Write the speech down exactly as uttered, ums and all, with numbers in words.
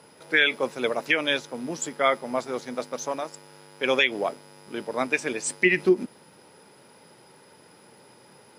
con celebraciones, con música, con más de doscientas personas, pero da igual. Lo importante es el espíritu